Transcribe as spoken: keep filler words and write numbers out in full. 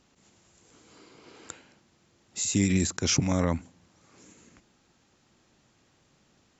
серии с кошмаром